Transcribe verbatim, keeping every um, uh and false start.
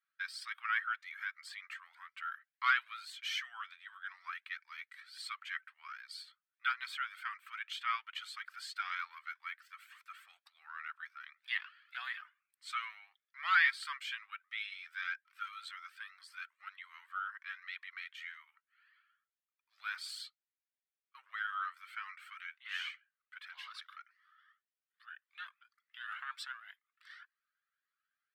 Like when I heard that you hadn't seen Troll Hunter, I was sure that you were going to like it, like, subject-wise. Not necessarily the found footage style, but just, like, the style of it, like, the the folklore and everything. Yeah. Oh, yeah. So, my assumption would be that those are the things that won you over and maybe made you less aware of the found footage, yeah. potentially. Well, right. No, you're one hundred percent right.